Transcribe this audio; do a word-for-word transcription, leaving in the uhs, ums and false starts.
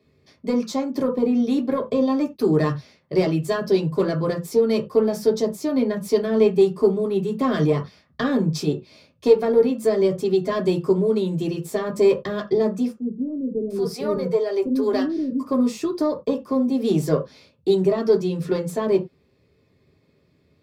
del Centro per il Libro e la Lettura, realizzato in collaborazione con l'Associazione Nazionale dei Comuni d'Italia, ANCI, che valorizza le attività dei comuni indirizzate alla diffusione della lettura, conosciuto e condiviso, in grado di influenzare